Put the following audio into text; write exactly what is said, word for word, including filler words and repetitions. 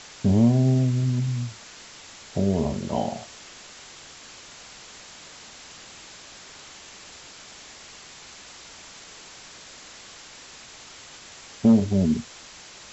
うーん、そうなんだ。うんうん。